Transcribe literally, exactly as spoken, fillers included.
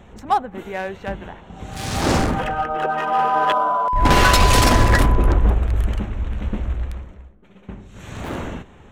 some other videos over there.